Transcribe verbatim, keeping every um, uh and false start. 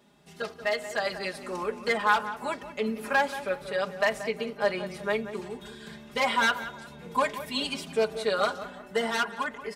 The best size is good. They have good infrastructure, best seating arrangement too. They have good fee structure. They have good